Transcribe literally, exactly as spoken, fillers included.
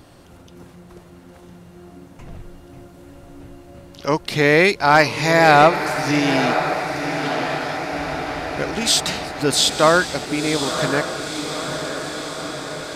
Okay, I have the, at least the start of being able to connect